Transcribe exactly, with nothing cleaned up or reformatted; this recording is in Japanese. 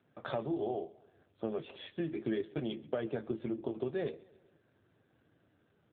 株をその引き継いでくれる人に売却することで、